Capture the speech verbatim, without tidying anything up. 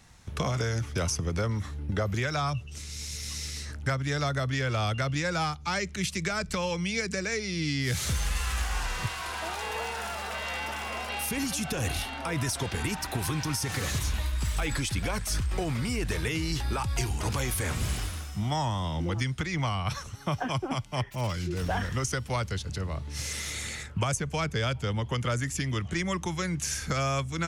Pare, ia să vedem. Gabriela Gabriela, Gabriela Gabriela, ai câștigat o mie de lei. Felicitări! Ai descoperit cuvântul secret. Ai câștigat o mie de lei la Europa F M. Mamă, din prima. Oi, de da. Nu se poate așa ceva. Ba, se poate, iată, mă contrazic singur. Primul cuvânt, uh, vână